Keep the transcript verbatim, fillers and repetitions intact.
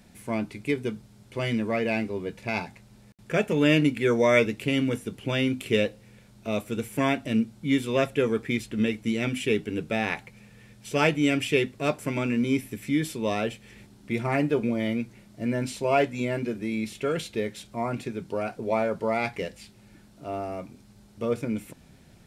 front to give the plane the right angle of attack. Cut the landing gear wire that came with the plane kit uh, for the front and use a leftover piece to make the M shape in the back. Slide the M shape up from underneath the fuselage behind the wing, and then slide the end of the stir sticks onto the bra wire brackets, uh, both in the front.